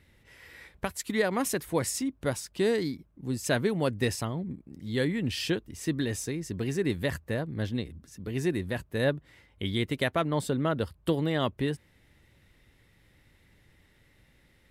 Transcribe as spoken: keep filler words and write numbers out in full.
Particulièrement cette fois-ci parce que, vous le savez, au mois de décembre, il y a eu une chute, il s'est blessé, il s'est brisé des vertèbres. Imaginez, il s'est brisé des vertèbres et il a été capable non seulement de retourner en piste,